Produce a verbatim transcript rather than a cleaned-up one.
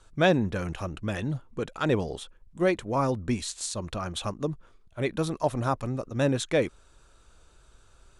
Men don't hunt men, but animals. Great wild beasts sometimes hunt them, and it doesn't often happen that the men escape.